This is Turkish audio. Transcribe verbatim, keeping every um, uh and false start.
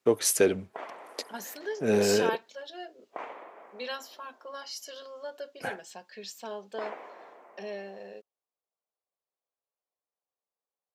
Çok isterim. Aslında Eee şartları biraz farklılaştırılabilir. Mesela kırsalda, eee